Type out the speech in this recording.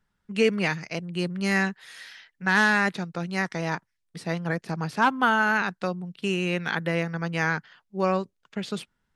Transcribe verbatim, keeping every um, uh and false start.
game ya, end game-nya. Nah, contohnya kayak misalnya nge-raid sama-sama atau mungkin ada yang namanya world versus